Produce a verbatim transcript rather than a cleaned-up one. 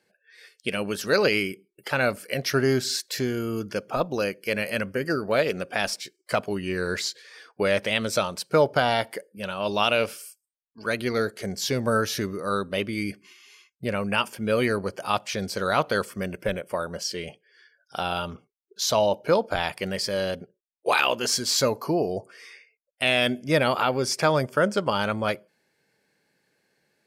you know, was really kind of introduced to the public in a, in a bigger way in the past couple years with Amazon's PillPack. You know, a lot of regular consumers who are maybe, you know, not familiar with the options that are out there from independent pharmacy um, saw a PillPack and they said, wow, this is so cool. And, you know, I was telling friends of mine, I'm like,